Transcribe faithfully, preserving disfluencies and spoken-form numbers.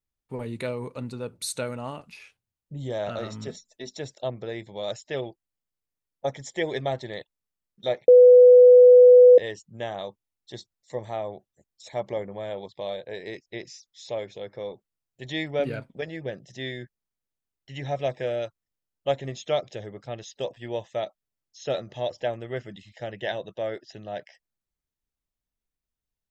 where you go under the stone arch. Yeah, it's Um, just it's just unbelievable. I still I can still imagine it like it is now, just from how how blown away I was by it. It, it it's so so cool. Did you yeah. um when you went, did you did you have like a like an instructor who would kind of stop you off at certain parts down the river and you could kind of get out the boats and like